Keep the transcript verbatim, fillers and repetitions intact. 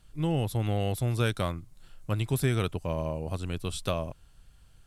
のその存在感、まあ、ニコ・セーガルとかをはじめとした